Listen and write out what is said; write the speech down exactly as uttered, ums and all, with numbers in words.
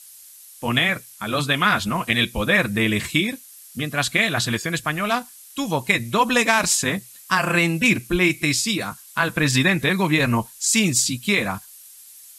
poner a los demás, ¿no?, en el poder de elegir, mientras que la selección española tuvo que doblegarse a rendir pleitesía al presidente del gobierno sin siquiera